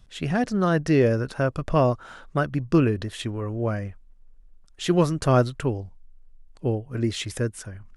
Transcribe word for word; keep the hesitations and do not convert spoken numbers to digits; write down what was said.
She had an idea that her papa might be bullied if she were away. She wasn't tired at all, or at least she said so.